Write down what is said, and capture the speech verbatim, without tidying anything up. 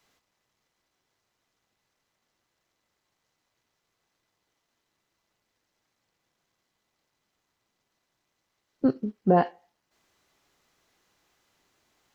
Mm, beh.